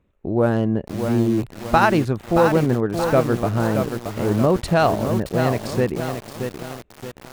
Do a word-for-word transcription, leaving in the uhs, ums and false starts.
when the bodies of four women were discovered behind a motel in Atlantic City.